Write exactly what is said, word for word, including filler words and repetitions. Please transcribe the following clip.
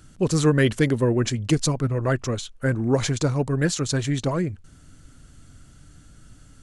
What does her maid think of her when she gets up in her nightdress and rushes to help her mistress as she's dying?